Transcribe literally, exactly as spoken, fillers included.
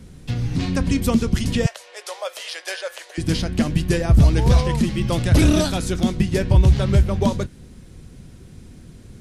T'as plus besoin de briquet. Et dans ma vie j'ai déjà vu plus de chats qu'un bidet. Avant le faire j'écrivis dans qu'un trace sur un billet pendant que la meuf vient boire.